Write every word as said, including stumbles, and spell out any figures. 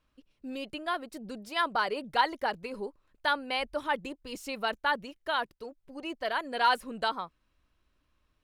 ਮੀਟਿੰਗਾਂ ਵਿੱਚ ਦੂਜਿਆਂ ਬਾਰੇ ਗੱਲ ਕਰਦੇ ਹੋ ਤਾਂ ਮੈਂ ਤੁਹਾਡੀ ਪੇਸ਼ੇਵਰਤਾ ਦੀ ਘਾਟ ਤੋਂ ਪੂਰੀ ਤਰ੍ਹਾਂ ਨਾਰਾਜ਼ ਹੁੰਦਾ ਹਾਂ।